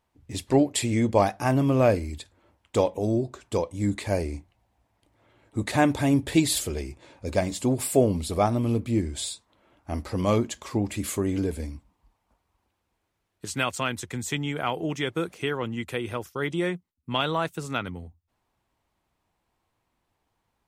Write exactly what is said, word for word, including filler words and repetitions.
is brought to you by animal aid dot org dot U K, who campaign peacefully against all forms of animal abuse and promote cruelty-free living. It's now time to continue our audiobook here on U K Health Radio, My Life as an Animal.